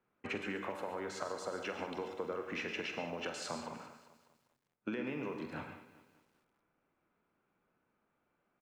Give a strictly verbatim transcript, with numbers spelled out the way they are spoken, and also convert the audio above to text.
که توی کافه های سراسر جهان رخ داده رو پیش چشمام مجسم کنم. لنین رو دیدم.